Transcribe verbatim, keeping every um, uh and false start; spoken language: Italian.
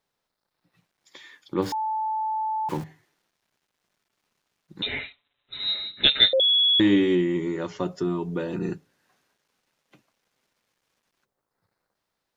Lo s***o. Sì, ha fatto bene.